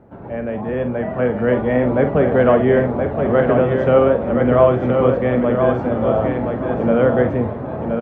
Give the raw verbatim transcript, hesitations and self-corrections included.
And they did, and they played a great game. They played great all year. They played the record doesn't show it. I mean, they're always in a close game like this, and uh, you know, they're a great team.